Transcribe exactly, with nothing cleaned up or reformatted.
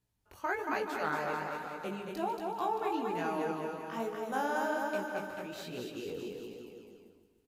part of my tribe and you don't already know, I love and appreciate you.